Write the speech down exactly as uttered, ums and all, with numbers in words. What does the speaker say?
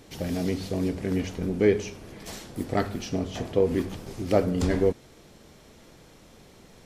Šta je na misao, on je premješten u Beč i praktično će to biti zadnji njegov